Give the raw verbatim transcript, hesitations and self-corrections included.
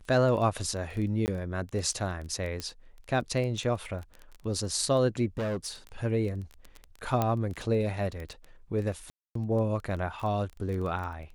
fellow officer who knew him at this time says, Captain Joffre was a solidly built Parian, calm and clear-headed, with a firm walk and a hard blue eye.